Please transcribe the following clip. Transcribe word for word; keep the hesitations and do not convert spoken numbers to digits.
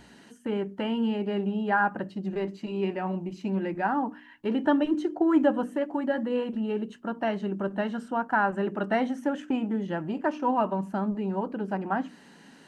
você tem ele ali ah, para te divertir, ele é um bichinho legal, ele também te cuida, você cuida dele, ele te protege, ele protege a sua casa, ele protege seus filhos. Já vi cachorro avançando em outros animais